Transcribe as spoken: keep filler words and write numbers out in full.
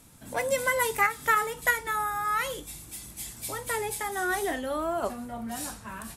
อ้วนยิ้มอะไรคะตาเล็กตาน้อยอ้วนตาเล็กตาน้อยเหรอลูกชมนมแล้วเหรอคะ